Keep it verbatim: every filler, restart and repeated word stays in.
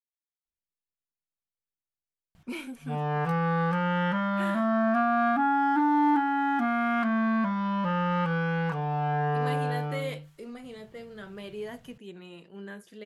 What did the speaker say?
Imagínate, imagínate una Mérida que tiene unas